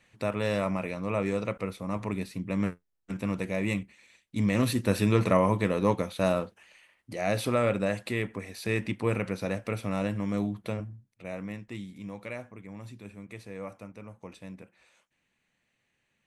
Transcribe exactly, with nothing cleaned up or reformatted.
estarle amargando la vida a otra persona porque simplemente no te cae bien. Y menos si está haciendo el trabajo que le toca. O sea, ya eso la verdad es que pues ese tipo de represalias personales no me gustan realmente y, y no creas porque es una situación que se ve bastante en los call centers.